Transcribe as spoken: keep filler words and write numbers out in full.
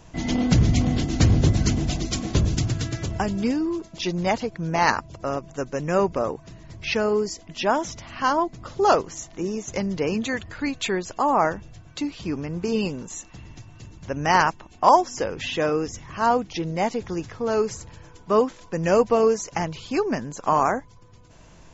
A new genetic map of the bonobo shows just how close these endangered creatures are to human beings. The map also shows how genetically close both bonobos and humans are